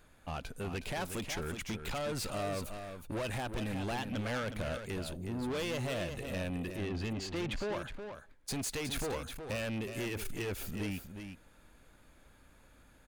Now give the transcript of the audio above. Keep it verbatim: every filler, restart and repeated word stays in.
Uh, the Catholic Church, because of what happened in Latin America, is way ahead and is in stage four. It's in stage four. And if if the